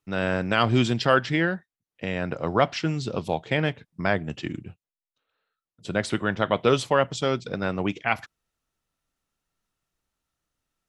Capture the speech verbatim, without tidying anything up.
Uh, now who's in charge here? And eruptions of volcanic magnitude. So next week, we're going to talk about those four episodes. And then the week after,